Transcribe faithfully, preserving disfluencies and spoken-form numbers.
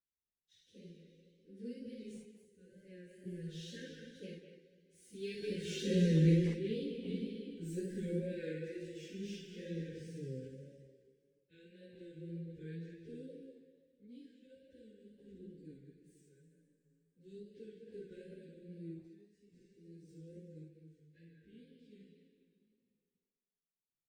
Выбери шапки, съехавшие ветвей, закрывают эти шишки обзор. А на новом пальто не хватало пуговицы. Вот только дородную тетеньку из органов опеки